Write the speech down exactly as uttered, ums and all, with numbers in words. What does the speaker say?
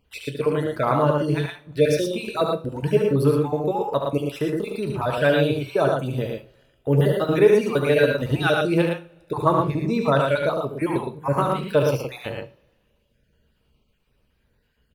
क्षेत्रों में काम आती है। जैसे कि अब बूढ़े बुजुर्गों को अपने क्षेत्र की भाषाएं ही आती हैं, उन्हें अंग्रेजी वगैरह नहीं आती है, तो हम हिंदी भाषा का उपयोग वहां भी कर सकते हैं।